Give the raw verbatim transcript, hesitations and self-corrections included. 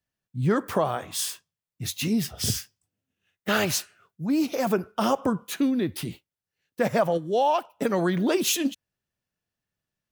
Your prize is Jesus. Guys, we have an opportunity to have a walk and a relationship